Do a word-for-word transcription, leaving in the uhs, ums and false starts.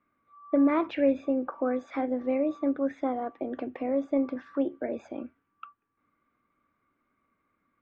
The match racing course has a very simple setup in comparison to fleet racing.